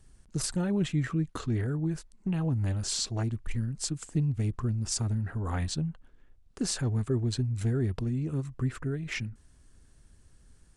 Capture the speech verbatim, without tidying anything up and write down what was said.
The sky was usually clear, with now and then a slight appearance of thin vapor in the southern horizon. This, however, was invariably of brief duration.